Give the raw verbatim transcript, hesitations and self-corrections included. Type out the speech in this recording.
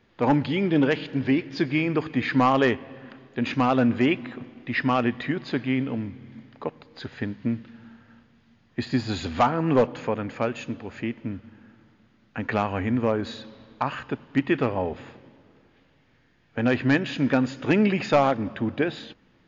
darum ging, den rechten Weg zu gehen, durch die schmale, den schmalen Weg, die schmale Tür zu gehen, um Gott zu finden, ist dieses Warnwort vor den falschen Propheten ein klarer Hinweis. Achtet bitte darauf, wenn euch Menschen ganz dringlich sagen, tu das